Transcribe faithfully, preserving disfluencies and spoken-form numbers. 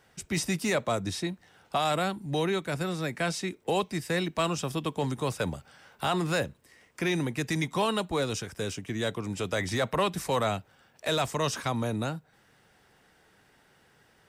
Πιστική απάντηση. Άρα μπορεί ο καθένας να εικάσει ό,τι θέλει πάνω σε αυτό το κομβικό θέμα. Αν δεν κρίνουμε και την εικόνα που έδωσε χθες ο Κυριάκος Μητσοτάκης για πρώτη φορά ελαφρώς χαμένα,